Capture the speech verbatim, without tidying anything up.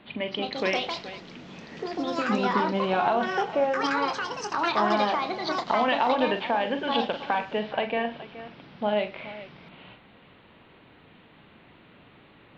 Just make it quick. Medium video. I was thinking. I wanted to try. This is just a practice. I wanted, I wanted to try. This is just a practice, I guess. Like.